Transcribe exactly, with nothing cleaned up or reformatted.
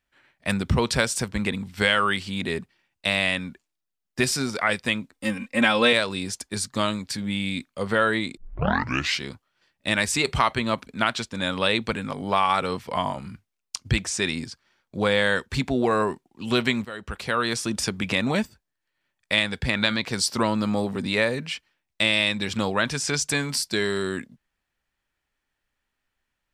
And the protests have been getting very heated. And this is, I think, in, in L A at least, is going to be a very issue. And I see it popping up not just in L A, but in a lot of um, big cities where people were living very precariously to begin with. And the pandemic has thrown them over the edge. And there's no rent assistance. They're